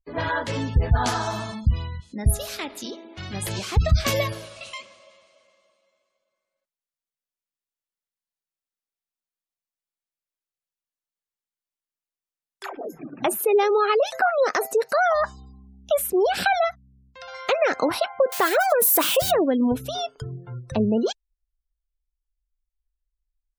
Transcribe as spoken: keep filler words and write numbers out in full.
نصيحتي نصيحة حلا. السلام عليكم يا أصدقاء، اسمي حلا. أنا أحب الطعام الصحي والمفيد المليء